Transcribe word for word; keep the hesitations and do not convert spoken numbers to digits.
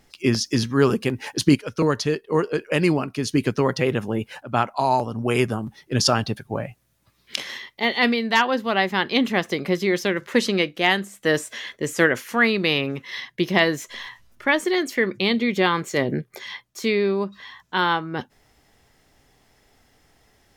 is is really can speak authoritative, or anyone can speak authoritatively about all and weigh them in a scientific way. And I mean, that was what I found interesting, because you're sort of pushing against this this sort of framing, because precedents from Andrew Johnson to um,